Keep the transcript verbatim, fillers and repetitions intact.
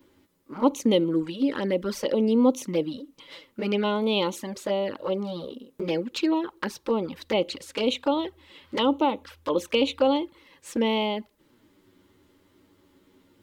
moc nemluví, anebo se o ní moc neví. Minimálně já jsem se o ní neučila, aspoň v té české škole. Naopak v polské škole jsme